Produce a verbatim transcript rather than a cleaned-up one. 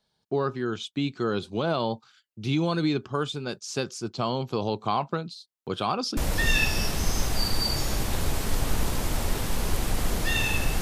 or if you're a speaker as well, do you want to be the person that sets the tone for the whole conference? Which honestly...